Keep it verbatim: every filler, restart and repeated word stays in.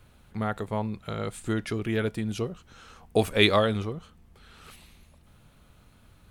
maken van uh, virtual reality in de zorg. Of A R in de zorg.